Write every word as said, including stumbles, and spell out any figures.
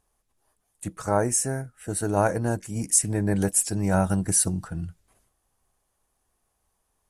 Die Preise für Solarenergie sind in den letzten Jahren gesunken.